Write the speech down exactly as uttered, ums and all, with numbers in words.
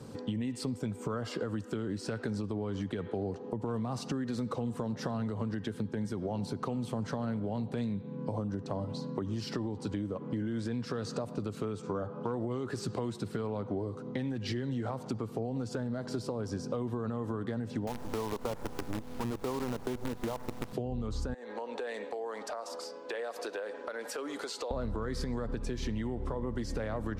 You need something fresh every thirty seconds, otherwise you get bored. But bro, mastery doesn't come from trying a hundred different things at once. It comes from trying one thing a hundred times. But you struggle to do that. You lose interest after the first rep. Bro, work is supposed to feel like work. In the gym, you have to perform the same exercises over and over again if you want to build a better physique. When you're building a business, you have to perform those same mundane, boring tasks day after day. And until you can start embracing repetition, you will probably stay average